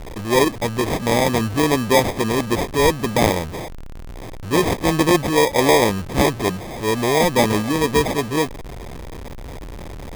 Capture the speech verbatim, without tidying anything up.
The weight of this man and human destiny disturbed the balance. This individual alone counted for more than a universal group.